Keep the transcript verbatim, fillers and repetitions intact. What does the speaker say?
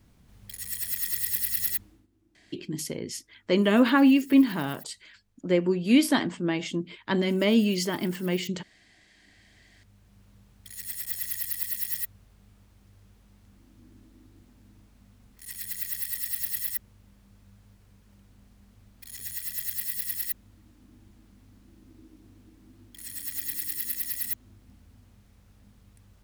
Weaknesses. They know how you've been hurt. They will use that information, and they may use that information to